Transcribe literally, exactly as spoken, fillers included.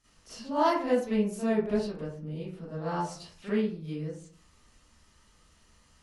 Life has been so bitter with me for the last three years.